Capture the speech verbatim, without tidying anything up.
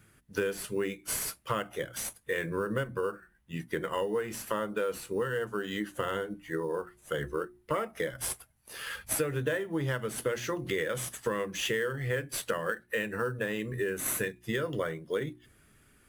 this week's podcast. And remember, you can always find us wherever you find your favorite podcast. So today we have a special guest from Share Head Start, and her name is Cynthia Langley.